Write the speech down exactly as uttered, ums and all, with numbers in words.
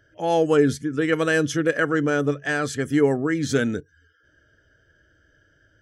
always to give an answer to every man that asketh you a reason.